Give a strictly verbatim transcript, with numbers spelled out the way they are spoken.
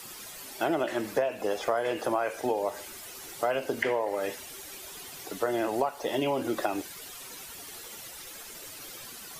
I'm going to embed this right into my floor, right at the doorway, to bring in luck to anyone who comes.